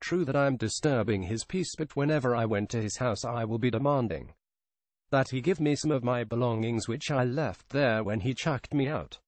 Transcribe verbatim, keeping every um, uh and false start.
true that I am disturbing his peace, but whenever I went to his house I will be demanding that he give me some of my belongings which I left there when he chucked me out.